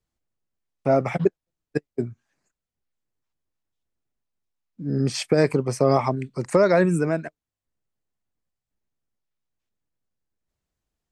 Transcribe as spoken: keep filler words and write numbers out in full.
فبحب كده. مش فاكر بصراحة، بتفرج عليه من زمان.